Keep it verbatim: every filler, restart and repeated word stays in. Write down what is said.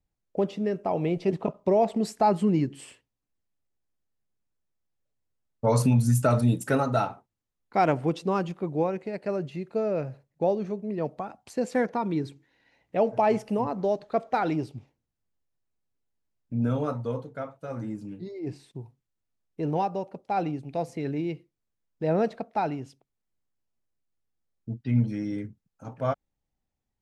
Continentalmente, ele fica próximo dos Estados Unidos. Próximo dos Estados Unidos, Canadá. Cara, vou te dar uma dica agora, que é aquela dica igual do Jogo do Milhão, pra pra você acertar mesmo. É um país que não adota o capitalismo. Não adota o capitalismo. Isso. Ele não adota o capitalismo. Então, assim, ele, ele é anticapitalismo. Entendi. Rapaz,